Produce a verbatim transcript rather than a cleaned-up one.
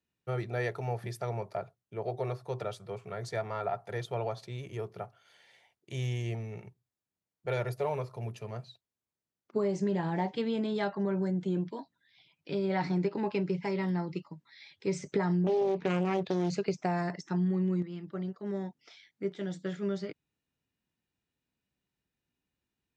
No había, no había como fiesta como tal. Luego conozco otras dos, una que se llama La tres o algo así y otra. Y, mm, pero de resto no conozco mucho más. Pues mira, ahora que viene ya como el buen tiempo, eh, la gente como que empieza a ir al náutico, que es plan B, plan A y todo eso, que está, está muy, muy bien. Ponen como, de hecho, nosotros fuimos